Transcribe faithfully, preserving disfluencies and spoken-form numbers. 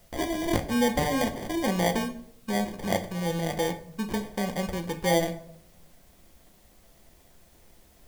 He just then entered the bed.